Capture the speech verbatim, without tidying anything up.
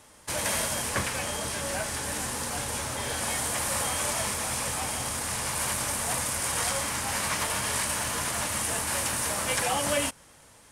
Take it all the way